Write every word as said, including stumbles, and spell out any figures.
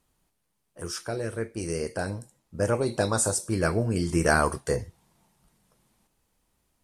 Euskal errepideetan berrogeita hamazazpi lagun hil dira aurten.